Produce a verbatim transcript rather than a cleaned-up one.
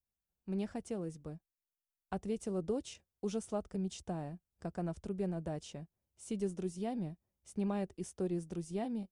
Мне хотелось бы, ответила дочь, уже сладко мечтая, как она в трубе на даче, сидя с друзьями, снимает истории с друзьями